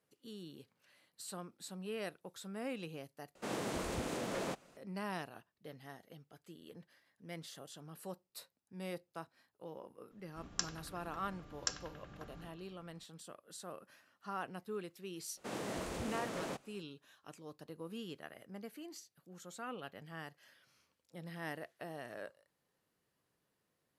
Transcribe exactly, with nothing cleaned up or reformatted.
i som, som ger också möjligheter nära den här empatin. Människor som har fått möta och det har, man har svarat an på, på, på den här lilla människan så, så har naturligtvis närmare till att låta det gå vidare. Men det finns hos oss alla den här, den här äh,